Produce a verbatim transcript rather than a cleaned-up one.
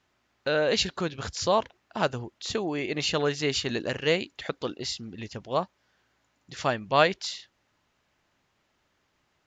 آه ايش الكود باختصار؟ هذا هو، تسوي initialization للاري، تحط الاسم اللي تبغاه define byte